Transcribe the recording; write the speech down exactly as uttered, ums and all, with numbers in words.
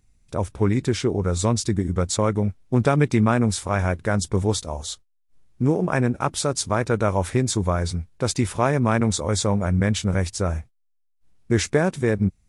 auf politische oder sonstige Überzeugung und damit die Meinungsfreiheit ganz bewusst aus. Nur um einen Absatz weiter darauf hinzuweisen, dass die freie Meinungsäußerung ein Menschenrecht sei. Gesperrt werden